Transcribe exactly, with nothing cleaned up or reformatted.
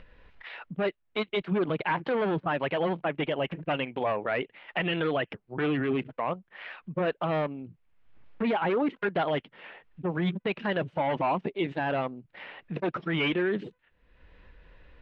But it, it's weird. Like after level five, like at level five, they get like stunning blow, right? And then they're like really, really strong. But um, but yeah, I always heard that like the reason they kind of falls off is that um the creators